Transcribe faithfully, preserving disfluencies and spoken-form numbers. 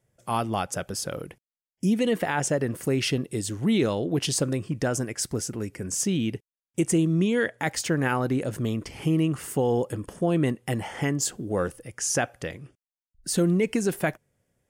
Odd Lots episode. Even if asset inflation is real, which is something he doesn't explicitly concede, it's a mere externality of maintaining full employment and hence worth accepting. So Nick is effectively